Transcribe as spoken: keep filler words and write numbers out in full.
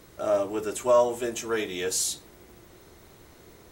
uh, with a twelve inch radius.